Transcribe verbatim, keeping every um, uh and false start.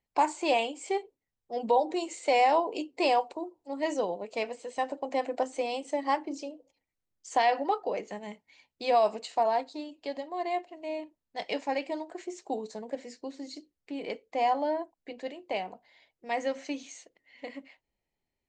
Paciência, um bom pincel e tempo não resolva. Que aí você senta com tempo e paciência, rapidinho sai alguma coisa, né? E ó, vou te falar que, que eu demorei a aprender. Né? Eu falei que eu nunca fiz curso, eu nunca fiz curso de pi- tela, pintura em tela. Mas eu fiz.